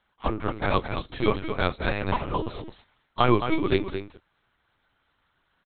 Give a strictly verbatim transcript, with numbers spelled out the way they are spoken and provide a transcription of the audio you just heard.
one hundred thousand, two hundred thousand A N S levels, I would be willing to